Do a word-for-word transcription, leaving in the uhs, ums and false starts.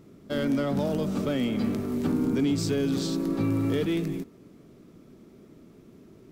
In their Hall of Fame. Then he says, Eddie,